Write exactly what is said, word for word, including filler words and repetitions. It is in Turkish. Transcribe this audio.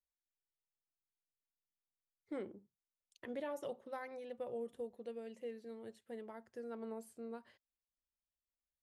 Hmm. Biraz da okuldan gelip ve ortaokulda böyle televizyon açıp hani baktığın zaman aslında